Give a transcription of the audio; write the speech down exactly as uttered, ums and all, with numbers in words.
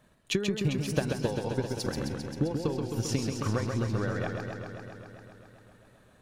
During King Stanislaus the Fifth's reign, Warsaw was the scene of great literary activity.